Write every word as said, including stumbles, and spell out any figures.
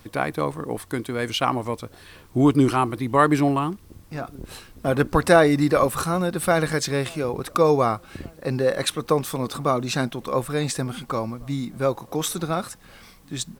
tijd over? Of kunt u even samenvatten hoe het nu gaat met die Barbizonlaan? Ja, nou, de partijen die erover gaan, de veiligheidsregio, het C O A en de exploitant van het gebouw, die zijn tot overeenstemming gekomen wie welke kosten draagt. Dus